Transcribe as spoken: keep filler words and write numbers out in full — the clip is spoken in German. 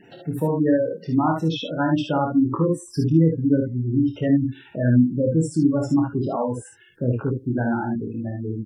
Bevor wir thematisch reinstarten, kurz zu dir, für die Leute, die dich nicht kennen. Ähm, wer bist du, was macht dich aus? Vielleicht kurz die deine Einblick in dein Leben.